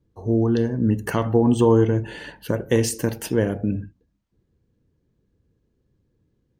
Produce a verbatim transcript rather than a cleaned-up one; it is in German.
Alkohole mit Carbonsäure verästert werden.